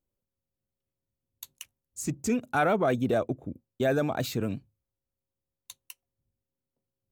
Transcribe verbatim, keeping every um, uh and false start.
sittin a raba gida uku ya zama ashirin.